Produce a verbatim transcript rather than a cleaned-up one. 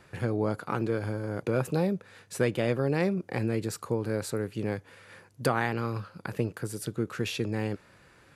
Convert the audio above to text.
her work under her birth name. So they gave her a name and they just called her sort of, you know, Diana, I think because it's a good Christian name.